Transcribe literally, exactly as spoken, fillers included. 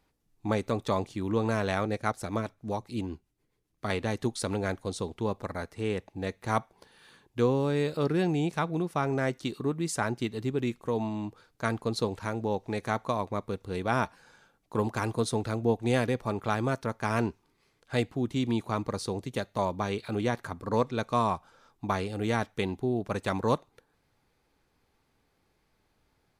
ไม่ต้องจองคิวล่วงหน้าแล้วนะครับสามารถ walk in ไปได้ทุกสำนักงานขนส่งทั่วประเทศนะครับโดยเรื่องนี้ครับคุณผู้ฟังนายจิรุตวิสารจิตอธิบดีกรมการขนส่งทางบกนะครับก็ออกมาเปิดเผยว่ากรมการขนส่งทางบกเนี่ยได้ผ่อนคลายมาตรการให้ผู้ที่มีความประสงค์ที่จะต่อใบอนุญาตขับรถแล้วก็ใบอนุญาตเป็นผู้ประจำรถ